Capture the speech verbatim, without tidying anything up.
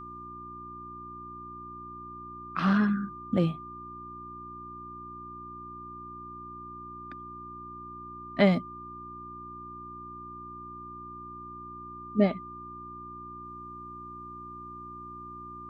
아 네. 예. 네.